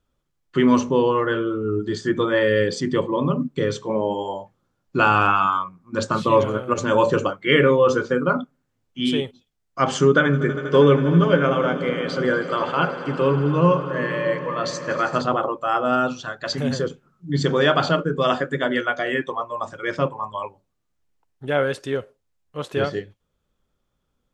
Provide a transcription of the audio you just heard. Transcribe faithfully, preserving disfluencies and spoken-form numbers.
Fuimos por el distrito de City of London, que es como la, donde están Sí, todos los, los la- negocios banqueros, etcétera. Y sí. absolutamente todo el mundo era la hora que salía de trabajar y todo el mundo eh, con las terrazas abarrotadas, o sea, casi ni se, ni se podía pasar de toda la gente que había en la calle tomando una cerveza o tomando algo. Ya ves, tío. Sí, Hostia. sí.